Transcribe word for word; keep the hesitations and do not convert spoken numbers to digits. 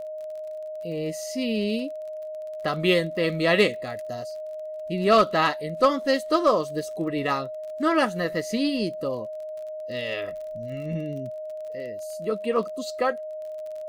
Eh, sí. También te enviaré cartas. Idiota, entonces todos descubrirán. No las necesito. Eh, mm, eh, yo quiero tus cartas.